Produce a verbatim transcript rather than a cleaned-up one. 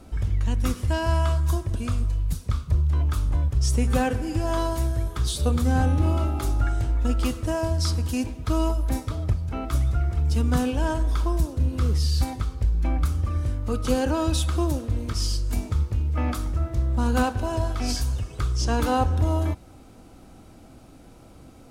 Κάτι θα έχω πει στην καρδιά, στο μυαλό. Με κοιτάς, σε κοιτώ και μελαγχολείς. Ο καιρός πολύς. Μ' αγαπάς, σ' αγαπώ.